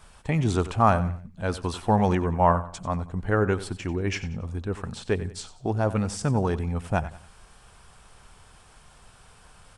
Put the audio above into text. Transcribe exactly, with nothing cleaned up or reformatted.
Changes of time, as was formerly remarked on the comparative situation of the different states, will have an assimilating effect.